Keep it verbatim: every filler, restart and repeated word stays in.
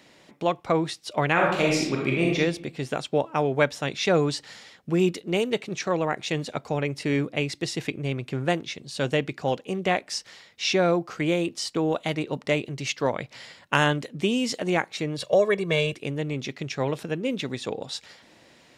blog posts, or in our case it would be ninjas because that's what our website shows, we'd name the controller actions according to a specific naming convention. So they'd be called index, show, create, store, edit, update, and destroy. And these are the actions already made in the Ninja controller for the Ninja resource.